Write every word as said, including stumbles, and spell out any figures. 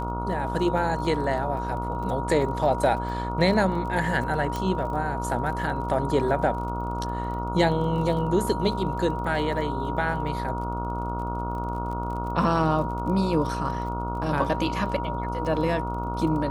เนี่ยพอดีว่าเย็นแล้วอะครับผมน้องเจนพอจะแนะนำอาหารอะไรที่แบบว่าสามารถทานตอนเย็นแล้วแบบยังยังรู้สึกไม่อิ่มเกินไปอะไรอย่างนี้บ้างไหมครับอ่ามีอยู่ค่ะอ่าครัปบกติถ้าเป็นอย่างนี้ยเจนจะเลือกกินเป็น